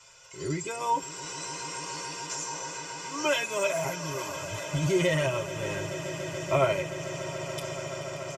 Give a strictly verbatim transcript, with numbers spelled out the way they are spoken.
Here we go. Mega Android. Yeah, man. All right.